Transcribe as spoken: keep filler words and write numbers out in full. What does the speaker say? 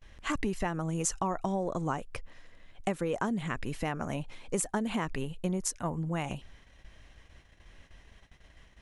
Happy families are all alike. Every unhappy family is unhappy in its own way.